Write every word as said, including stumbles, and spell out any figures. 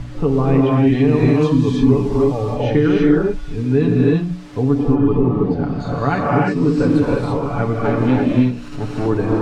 Elijah down to the brook called Cherry, and then, then over to Little Wood's house. All right, let's see what that's all about. Have a great week. Look forward to it.